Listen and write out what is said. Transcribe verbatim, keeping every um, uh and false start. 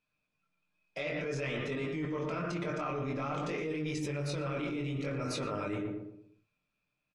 È presente nei più importanti cataloghi d'arte e riviste nazionali ed internazionali.